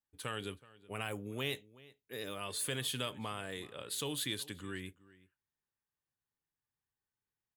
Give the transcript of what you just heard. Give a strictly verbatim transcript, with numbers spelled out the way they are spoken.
in terms of when I went, you know, I was finishing up my uh, associate's degree.